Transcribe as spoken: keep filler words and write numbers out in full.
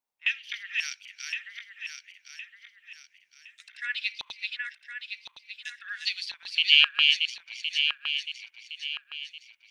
I haven't figured it out yet. I haven't figured it out yet. I haven't figured it out yet. I'm trying to get close. You know, I'm trying to get close. You know, Thursday was W C D.